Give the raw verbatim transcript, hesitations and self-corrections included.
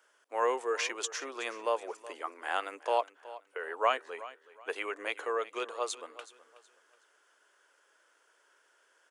Moreover, she was truly in love with the young man and thought, very rightly, that he would make her a good husband.